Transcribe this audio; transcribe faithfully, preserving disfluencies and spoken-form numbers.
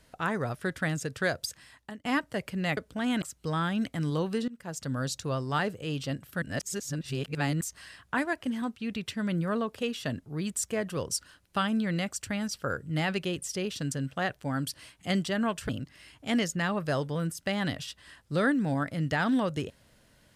Aira for Transit Trips, an app that connects plans blind and low-vision customers to a live agent for necessary events. Aira can help you determine your location, read schedules, find your next transfer, navigate stations and platforms, and general training, and is now available in Spanish. Learn more and download the